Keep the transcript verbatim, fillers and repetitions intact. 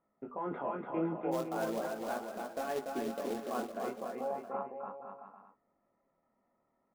佢剛才經過大圍達達街見到發仔